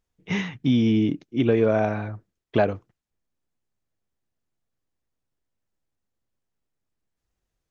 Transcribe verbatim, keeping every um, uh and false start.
Y, y lo iba, claro,